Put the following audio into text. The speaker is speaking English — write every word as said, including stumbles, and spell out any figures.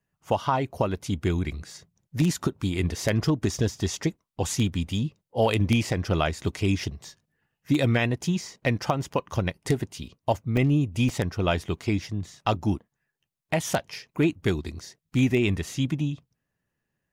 for high-quality buildings. These could be in the Central Business District or C B D or in decentralized locations. The amenities and transport connectivity of many decentralized locations are good. As such, great buildings, be they in the C B D,